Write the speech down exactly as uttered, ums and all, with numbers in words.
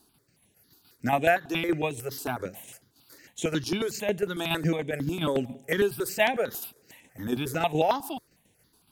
Now that day was the Sabbath. So the Jews said to the man who had been healed, "It is the Sabbath, and it is not lawful